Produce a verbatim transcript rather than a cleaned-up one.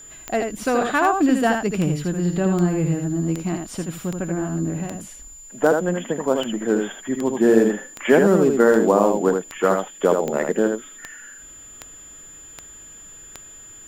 Uh, so how often is that the case, where there's a double negative and then they can't sort of flip it around in their heads? That's an interesting question, because people did generally very well with just double negatives.